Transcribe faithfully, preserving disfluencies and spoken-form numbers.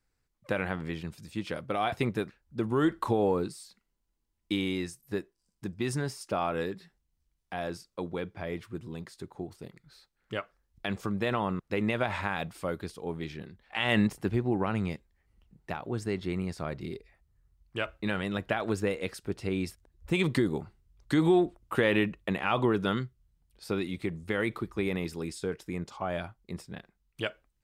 they don't have a vision for the future. But I think that the root cause is that the business started as a web page with links to cool things. Yep. And from then on, they never had focus or vision. And the people running it, that was their genius idea. Yep. You know what I mean? Like that was their expertise. Think of Google. Google created an algorithm so that you could very quickly and easily search the entire internet. Yep.